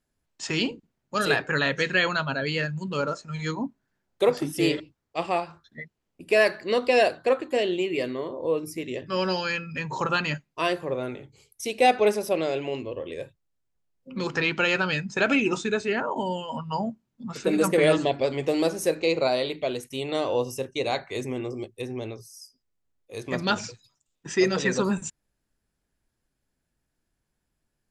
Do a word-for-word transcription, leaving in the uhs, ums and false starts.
¿Sí? Bueno, la- Sí, pero la de Petra es una maravilla del mundo, ¿verdad? Si no me equivoco. creo que Así que, sí. Ajá. sí. Y queda, no queda, creo que queda en Libia, ¿no? O en Siria. No, no, en, en Jordania. Ah, en Jordania. Sí, queda por esa zona del mundo, en realidad. Me gustaría ir para allá también. ¿Será peligroso ir hacia allá o, o no? No sé qué Tendrás tan que ver el peligroso. mapa. Mientras más se acerque a Israel y Palestina o se acerque a Irak, es menos, es menos, es Es más más, peligroso. sí, Más no sé, eso peligroso.